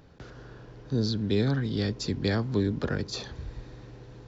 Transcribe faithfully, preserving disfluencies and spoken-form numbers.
сбер я тебя выбрать